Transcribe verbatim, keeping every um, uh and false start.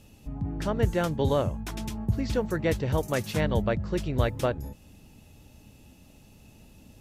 Comment down below. Please don't forget to help my channel by clicking like button.